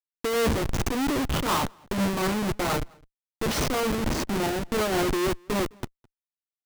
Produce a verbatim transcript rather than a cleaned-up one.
There is a single shop in Moranbah which sells a small variety of goods.